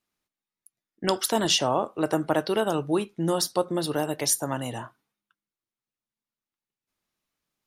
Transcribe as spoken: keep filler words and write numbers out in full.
No obstant això, la temperatura del buit no es pot mesurar d'aquesta manera.